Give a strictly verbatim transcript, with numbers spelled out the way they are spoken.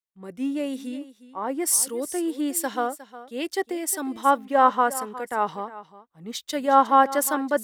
मदीयैः आयस्रोतैः सह के च ते सम्भाव्याः सङ्कटाः, अनिश्चयाः च सम्बध्याः?